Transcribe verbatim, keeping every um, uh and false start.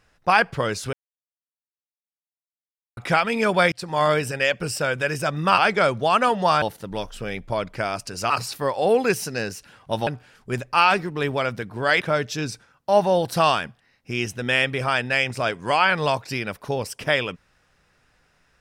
by ProSweat. Coming your way tomorrow is an episode that is a Margo one-on-one Off the Block Swinging podcast as us for all listeners of on with arguably one of the great coaches of all time. He is the man behind names like Ryan Lochte and, of course, Caleb.